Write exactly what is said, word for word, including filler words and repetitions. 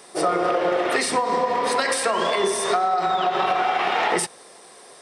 So this one, this next song is. Uh,